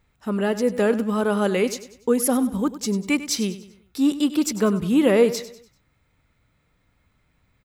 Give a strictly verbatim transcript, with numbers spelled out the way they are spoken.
हमरा जे दर्द भऽ रहल अछि ओहिसँ हम बहुत चिन्तित छी। की ई किछु गम्भीर अछि?